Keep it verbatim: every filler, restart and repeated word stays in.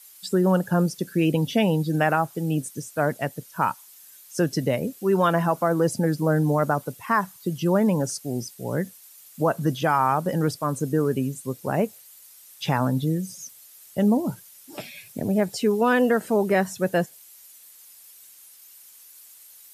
especially when it comes to creating change, and that often needs to start at the top. So today, we want to help our listeners learn more about the path to joining a schools board, what the job and responsibilities look like, challenges, and more. And we have two wonderful guests with us.